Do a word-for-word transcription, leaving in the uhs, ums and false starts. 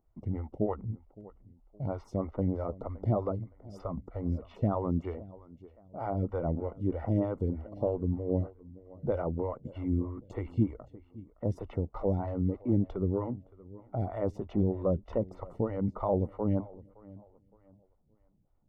something important, as something uh, compelling, something challenging uh, that I want you to have, and all the more that I want you to hear. As that you'll climb into the room, uh, as that you'll uh, text a friend, call a friend,